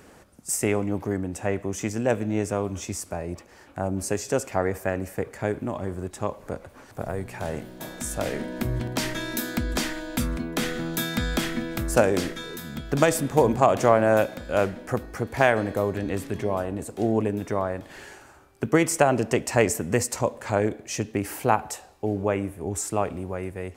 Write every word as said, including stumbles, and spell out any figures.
see on your grooming table. She's eleven years old and she's spayed, um, so she does carry a fairly thick coat, not over the top, but, but okay. So, so the most important part of drying a, uh, pre preparing a golden is the drying. It's all in the drying. The breed standard dictates that this top coat should be flat or wavy or slightly wavy.